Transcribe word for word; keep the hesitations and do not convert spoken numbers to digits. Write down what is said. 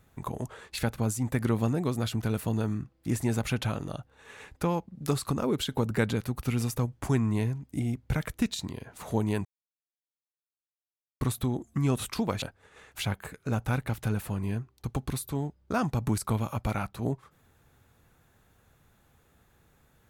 światła zintegrowanego z naszym telefonem jest niezaprzeczalna. To doskonały przykład gadżetu, który został płynnie i praktycznie wchłonięty. Po prostu nie odczuwa się. Wszak latarka w telefonie to po prostu lampa błyskowa aparatu,